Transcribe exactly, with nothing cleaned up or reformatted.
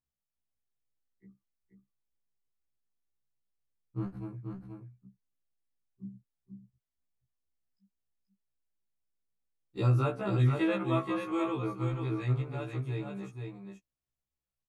Hı hı hı hı. Ya zaten ülkeler bakması böyle oluyor kanka. Zengin daha çok zenginleşiyor.